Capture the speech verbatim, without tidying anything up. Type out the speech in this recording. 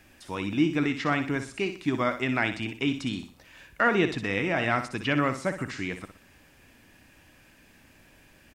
for illegally trying to escape Cuba in nineteen eighty. Earlier today, I asked the General Secretary of the